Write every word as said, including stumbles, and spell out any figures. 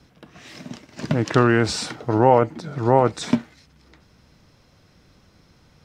A curious rod, rod.